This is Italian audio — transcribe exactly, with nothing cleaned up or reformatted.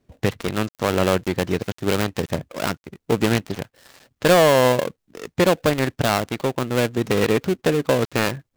perché non so la logica dietro, sicuramente c'è, anzi ovviamente c'è, però, però poi nel pratico quando vai a vedere tutte le cose